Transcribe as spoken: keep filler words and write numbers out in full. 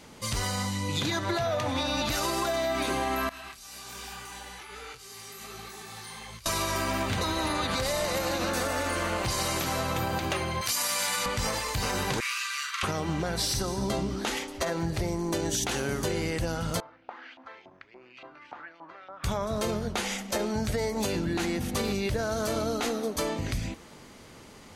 You blow me away. Ooh, yeah. From my soul, and then you stir it up. Heart, and then you lift it up.